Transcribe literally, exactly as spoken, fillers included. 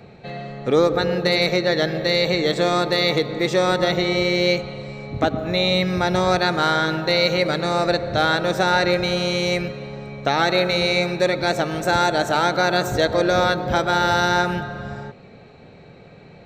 रूपं देहि जजन्ते हि यशो देहि द्विषो जहि पत्नीं मनोरमां देहि मनोवृत्तानुसारिणीं तारिणीं दुर्गसंसारसागरस्य कुलोद्भवाम्